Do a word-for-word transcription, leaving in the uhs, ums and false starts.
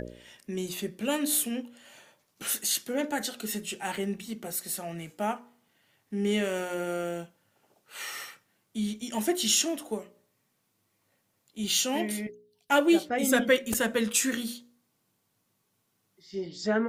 Mais il fait plein de sons. Je peux même pas dire que c'est du R and B parce que ça en est pas. Mais euh, il, il, en fait, il chante quoi. Il chante. Euh, ah oui, il s'appelle, il s'appelle Turi. J'ai jamais